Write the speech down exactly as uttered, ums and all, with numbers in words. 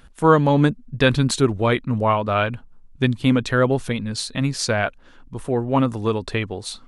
For a moment, Denton stood white and wild-eyed. Then came a terrible faintness, and he sat before one of the little tables.